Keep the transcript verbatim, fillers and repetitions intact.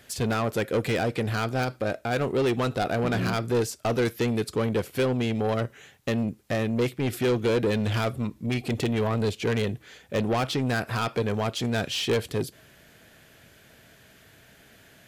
So now it's like, okay, I can have that, but I don't really want that. I want to mm-hmm. have this other thing that's going to fill me more and and make me feel good and have me continue on this journey. And, and watching that happen and watching that shift has